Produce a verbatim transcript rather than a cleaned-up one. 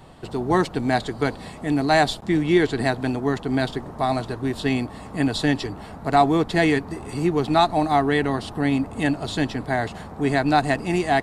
It's the worst domestic, but in the last few years it has been the worst domestic violence that we've seen in Ascension. But I will tell you, he was not on our radar screen in Ascension Parish. We have not had any action.